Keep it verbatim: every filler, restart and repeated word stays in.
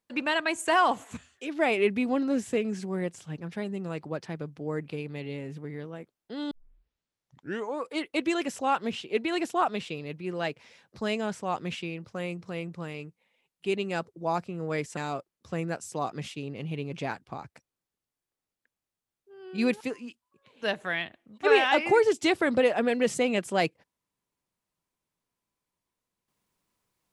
be mad at myself. Right. It'd be one of those things where it's like, I'm trying to think of like what type of board game it is where you're like, mm. it, it'd be like a slot machine. It'd be like a slot machine. It'd be like playing on a slot machine, playing, playing, playing, getting up, walking away, out, playing that slot machine and hitting a jackpot. Mm, you would feel different. I mean, I, of course it's different, but it, I mean, I'm just saying it's like,